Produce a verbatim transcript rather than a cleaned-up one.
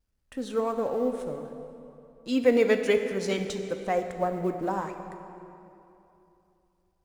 'Twas rather awful, even if it represented the fate one would like.